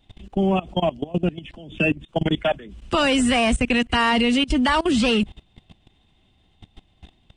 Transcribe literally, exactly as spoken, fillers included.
com a, com a voz a gente consegue se comunicar bem. Pois é, secretário, a gente dá um jeito.